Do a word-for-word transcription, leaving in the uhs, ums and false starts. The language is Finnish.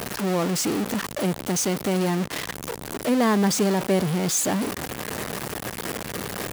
huoli siitä, että se teidän elämä siellä perheessä